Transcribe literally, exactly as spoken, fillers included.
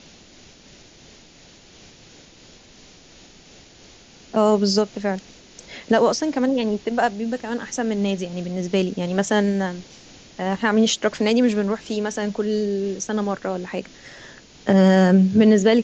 اه بالظبط فعلا. لا واصلا كمان يعني بتبقى بيبقى كمان احسن من نادي يعني بالنسبه لي، يعني مثلا آه، احنا عاملين اشتراك في نادي مش بنروح فيه مثلا كل سنه مره ولا حاجه. آم، بالنسبه لي